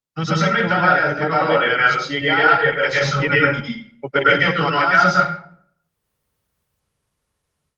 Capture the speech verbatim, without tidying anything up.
Non so sempre trovare altre parole per spiegare perché sono venuti o perché torno a casa.